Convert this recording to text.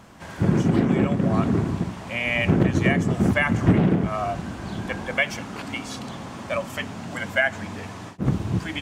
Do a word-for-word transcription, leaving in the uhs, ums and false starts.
which we really don't want, and there's the actual factory uh, dimension piece that'll fit where the factory did.